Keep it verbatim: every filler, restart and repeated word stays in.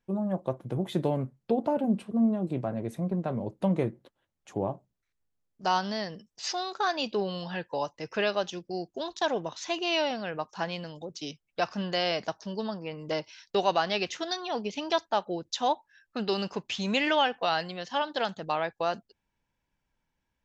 초능력 같은데 혹시 넌 또 다른 초능력이 만약에 생긴다면 어떤 게 좋아? 나는 순간이동 할 것 같아. 그래가지고 공짜로 막 세계 여행을 막 다니는 거지. 야, 근데 나 궁금한 게 있는데, 너가 만약에 초능력이 생겼다고 쳐? 그럼 너는 그거 비밀로 할 거야? 아니면 사람들한테 말할 거야?